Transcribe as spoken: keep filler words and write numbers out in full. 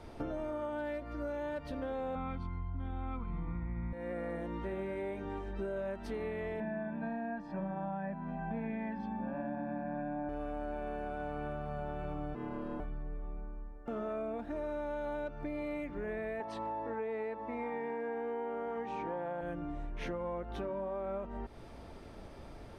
Like that knows no ending, the tearless life is there. Oh, happy retribution, short toil.